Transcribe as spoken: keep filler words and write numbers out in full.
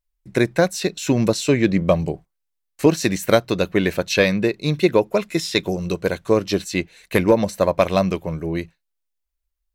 Tre tazze su un vassoio di bambù. Forse distratto da quelle faccende, impiegò qualche secondo per accorgersi che l'uomo stava parlando con lui.